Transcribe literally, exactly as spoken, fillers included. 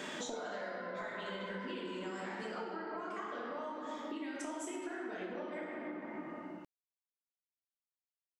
whole other part being in her community, you know, like I think, oh, we're, we're all Catholic, well, you know, it's all the same for everybody. Well,